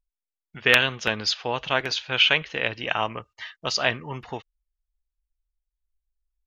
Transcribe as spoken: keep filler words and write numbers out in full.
Während seines Vortrages verschränkte er die Arme, was einen unprofessionellen